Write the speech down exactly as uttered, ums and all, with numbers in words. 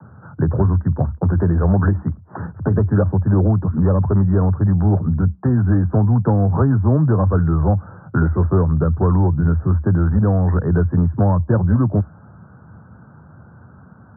Les trois occupants ont été légèrement blessés. Spectaculaire sortie de route hier après-midi à l'entrée du bourg de Thésée, sans doute en raison des rafales de vent. Le chauffeur d'un poids lourd d'une société de vidange et d'assainissement a perdu le contrôle.